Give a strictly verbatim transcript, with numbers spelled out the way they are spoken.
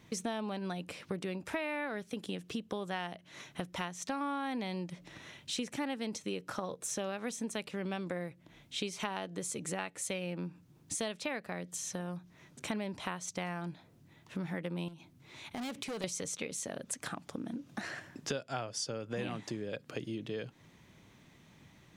Use them when, like, we're doing prayer or thinking of people that have passed on, and she's kind of into the occult. So ever since I can remember, she's had this exact same set of tarot cards. So it's kind of been passed down from her to me. And I have two other sisters, so it's a compliment. To, oh, so they yeah. don't do it, but you do.